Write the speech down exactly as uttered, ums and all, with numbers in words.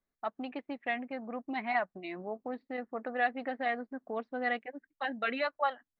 अपनी किसी फ्रेंड के ग्रुप में है अपने, वो कुछ फोटोग्राफी का शायद उसने कोर्स वगैरह किया, तो उसके पास बढ़िया क्वाल